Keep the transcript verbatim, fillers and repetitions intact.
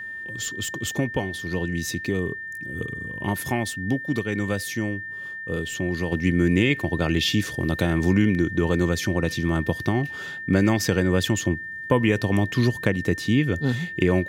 Ce, ce qu'on pense aujourd'hui, c'est que euh, en France, beaucoup de rénovations euh, sont aujourd'hui menées. Quand on regarde les chiffres, on a quand même un volume de, de rénovation relativement important. Maintenant, ces rénovations sont pas obligatoirement toujours qualitatives, mmh. et on